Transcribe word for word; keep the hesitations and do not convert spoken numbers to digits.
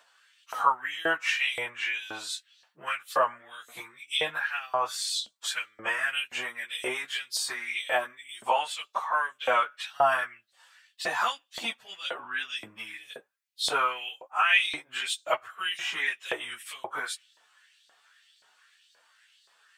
career changes, went from working in-house to managing an agency, and you've also carved out time to help people that really need it. So I just appreciate that you focused